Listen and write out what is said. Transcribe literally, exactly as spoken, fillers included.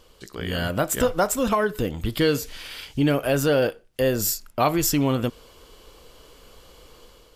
Basically, yeah, that's yeah. the that's the hard thing because, you know, as a as obviously one of the